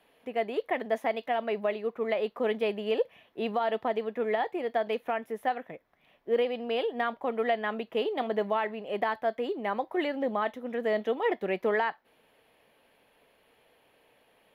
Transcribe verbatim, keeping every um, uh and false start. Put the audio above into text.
திகதி கடந்த சனிக்கிழமை வெளியிட்டுள்ள இக்குறுஞ்செய்தியில் இவ்வாறு பதிவிட்டுள்ள திருத்தந்தை பிரான்சிஸ் அவர்கள், இறைவின் மேல் நாம் கொண்டுள்ள நம்பிக்கை நமது வாழ்வின் யதார்த்தத்தை நமக்குள்ளிருந்து மாற்றுகின்றது என்றும் எடுத்துரைத்துள்ளார்.